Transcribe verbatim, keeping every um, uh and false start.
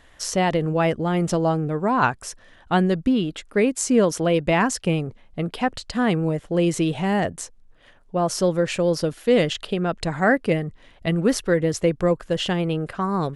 sat in white lines along the rocks. On the beach, great seals lay basking and kept time with lazy heads, while silver shoals of fish came up to hearken and whispered as they broke the shining calm.